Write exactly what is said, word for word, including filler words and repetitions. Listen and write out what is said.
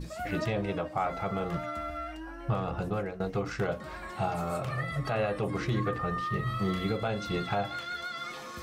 时间里的话，他们呃很多人呢都是呃大家都不是一个团体，你一个班级他